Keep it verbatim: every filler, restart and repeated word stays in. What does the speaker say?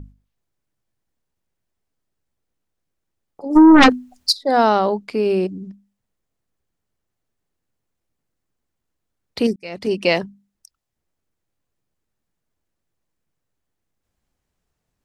ओह, अच्छा, ओके। ठीक है, ठीक है।